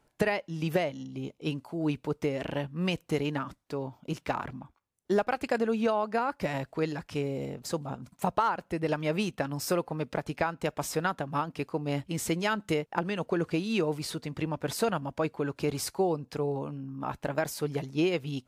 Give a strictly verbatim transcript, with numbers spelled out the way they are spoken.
tre livelli in cui poter mettere in atto il karma. La pratica dello yoga, che è quella che insomma fa parte della mia vita, non solo come praticante appassionata, ma anche come insegnante, almeno quello che io ho vissuto in prima persona, ma poi quello che riscontro mh, attraverso gli allievi